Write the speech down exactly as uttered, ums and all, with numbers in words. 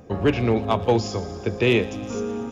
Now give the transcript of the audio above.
Original Aboso, the deities.